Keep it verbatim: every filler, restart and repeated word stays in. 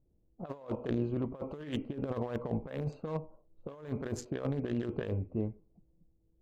A volte gli sviluppatori richiedono come compenso solo le impressioni degli utenti.